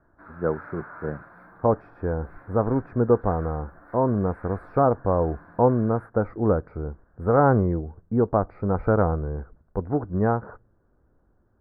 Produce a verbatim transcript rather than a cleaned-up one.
Rozdział szósty. Chodźcie, zawróćmy do Pana. On nas rozszarpał, On nas też uleczy. Zranił i opatrzy nasze rany. Po dwóch dniach